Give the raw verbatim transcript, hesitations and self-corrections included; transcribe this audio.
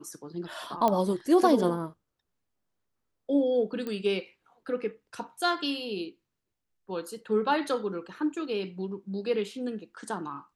있었거든, 생각보다. 아, 맞아. 뛰어다니잖아. 오, 그리고 이게 그렇게 갑자기 뭐지? 돌발적으로 이렇게 한쪽에 무, 무게를 싣는 게 크잖아.